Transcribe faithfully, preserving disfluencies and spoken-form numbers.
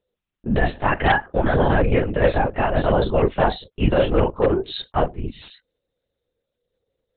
Destaca una galeria amb tres arcades a les golfes i dos balcons al pis.